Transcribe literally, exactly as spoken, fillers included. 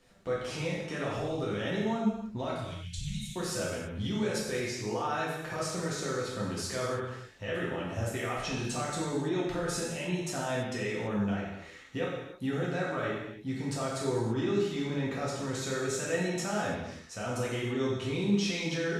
but can't get a hold of anyone? Luckily, twenty-four seven U S-based live customer service from Discover, everyone has the option to talk to a real person anytime, day or night. Yep, you heard that right. You can talk to a real human in customer service at any time. Sounds like a real game changer